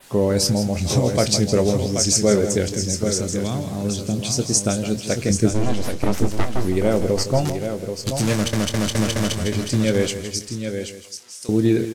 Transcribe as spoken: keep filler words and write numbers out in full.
Ako ja som mal možno opačný problém, že si svoje veci až tak nepresadzoval, ale že tam čo sa ti stane, že to také intenzívne, že také víre obrovskom, že ty nemáš, nemáš, nemáš, nemáš, nemáš, že ty nevieš, že ty nevieš, ľudí